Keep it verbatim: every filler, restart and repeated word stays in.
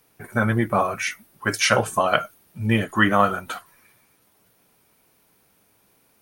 an enemy barge with shell fire near Green Island.